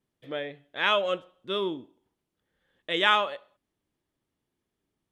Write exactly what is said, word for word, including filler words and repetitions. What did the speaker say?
man. I don't, dude. And y'all,